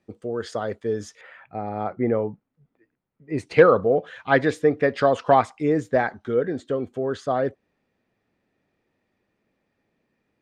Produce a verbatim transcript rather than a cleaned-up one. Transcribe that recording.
Forsythe is, uh, you know, is terrible. I just think that Charles Cross is that good, and Stone Forsythe